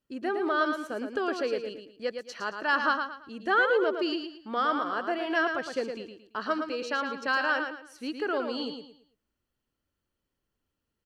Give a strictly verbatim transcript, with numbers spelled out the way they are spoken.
इदं मां सन्तोषयति यत् छात्राः इदानीमपि माम् आदरेण पश्यन्ति। अहं तेषां विचारान् स्वीकरोमि।